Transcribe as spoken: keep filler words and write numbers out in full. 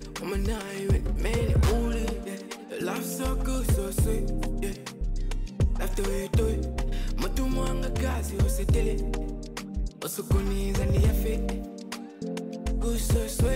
I'm a nine with the man and all it, yeah. The life so good, so sweet, yeah. Life the way you do it. Matumanga kazi usidili. Osukuni zani ya fit. Good, so sweet.